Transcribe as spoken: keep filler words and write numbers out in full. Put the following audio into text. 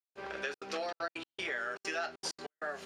There's a door right here. See that square of